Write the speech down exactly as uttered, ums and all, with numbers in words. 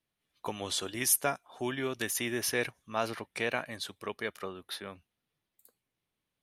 Como solista, Julio decide ser más rockera en su propia producción.